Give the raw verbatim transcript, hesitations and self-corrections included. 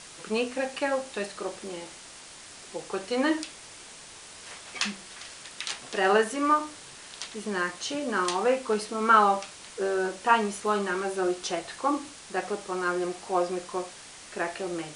крупни кракел, т.е. krupnije pukotine. Prelazimo znači na ovaj koji smo malo e, tanji sloj namazali četkom, dakle ponavljam kozmikov krakel med